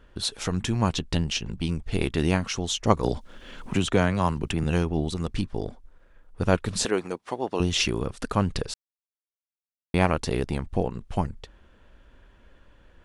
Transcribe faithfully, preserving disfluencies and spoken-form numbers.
from too much attention being paid to the actual struggle which was going on between the nobles and the people, without considering the probable issue of the contest, the reality of the important point.